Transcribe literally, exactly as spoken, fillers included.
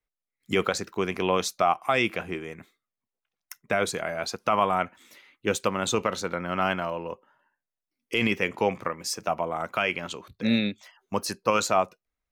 joka sitten kuitenkin loistaa aika hyvin täysiajassa. Tavallaan, jos tuommoinen supersedani on aina ollut eniten kompromissi tavallaan kaiken suhteen, mm. mutta sitten toisaalta